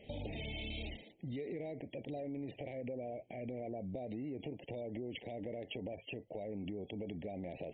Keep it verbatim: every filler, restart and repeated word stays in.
የኢራቅ ጠቅላይ ሚኒስትር ሃይደር አልአባዲ የቱርክ ተዋጊዎች ከሀገራቸው በአስቸኳይ እንዲወጡ በድጋሚ